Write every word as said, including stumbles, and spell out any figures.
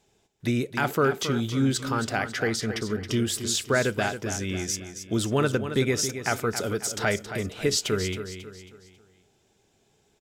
The effort to use contact tracing to reduce the spread of that disease was one of the biggest efforts of its type in history.